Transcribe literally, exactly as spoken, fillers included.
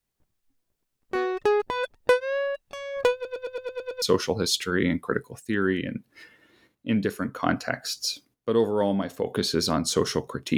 social history and critical theory and in different contexts. But overall, my focus is on social critique.